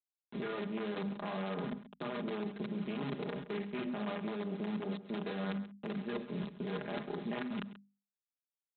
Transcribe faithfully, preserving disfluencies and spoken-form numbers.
your ideas are some ideas could be gainful if they see some ideas as gainful to their existence, to their effort.